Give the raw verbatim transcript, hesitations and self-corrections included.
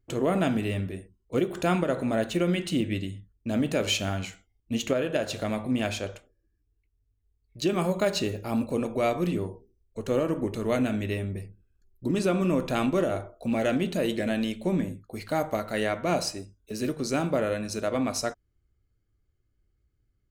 torwana mirembe ori kutambura kumara kilomita ibiri na mita rushanju nikitwara edakiika makumi ashatu. Jemaho kakye aha mukono gwa buryo otora oruguuto rwana mirembe. Gumizamu nootambura kumara mita igana n'ikumi kuhika aha paaka ya baasi eziri kuzambarara niziraba Masaka.